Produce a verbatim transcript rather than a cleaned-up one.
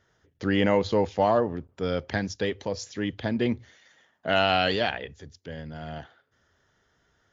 three and oh so far with the Penn State plus three pending. Uh, yeah, it's it's been uh,